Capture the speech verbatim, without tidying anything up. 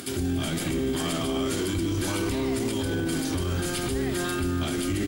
I keep my eyes wide open all the time. I keep